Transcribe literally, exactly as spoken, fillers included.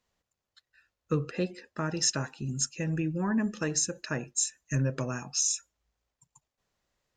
Opaque body stockings can be worn in place of tights and a blouse.